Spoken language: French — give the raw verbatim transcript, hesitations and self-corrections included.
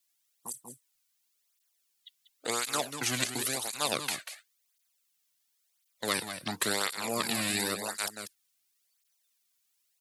Euh, non, je l'ai ouvert au Maroc. Ouais, ouais. Donc euh, moi et euh, mon